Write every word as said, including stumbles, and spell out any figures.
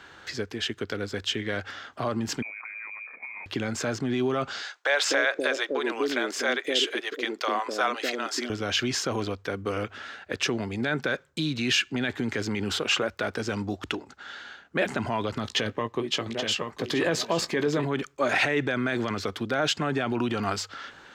fizetési kötelezettsége harminc kilencszáz millióra. Persze ez egy bonyolult rendszer, és egyébként az állami finanszírozás visszahozott ebből egy csomó mindent, de így is mi nekünk ez mínuszos lett, tehát ezen buktunk. Miért nem hallgatnak Cserpalkovics Andrásra? Tehát hogy ezt azt kérdezem, hogy a helyben megvan az a tudás, nagyjából ugyanaz.